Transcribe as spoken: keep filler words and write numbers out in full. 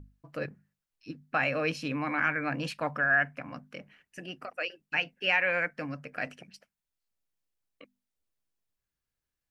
もっといっぱい美味しいものあるのに四国って思って、次こそいっぱい行ってやるって思って帰ってきました。